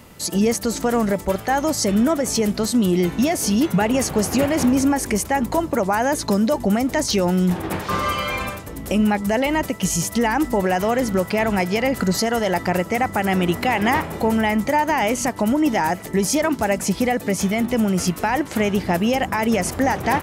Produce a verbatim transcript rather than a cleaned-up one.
y estos fueron reportados en novecientos mil, y así varias cuestiones mismas que están comprobadas con documentación. En Magdalena, Tequisistlán, pobladores bloquearon ayer el crucero de la carretera panamericana con la entrada a esa comunidad. Lo hicieron para exigir al presidente municipal, Freddy Javier Arias Plata,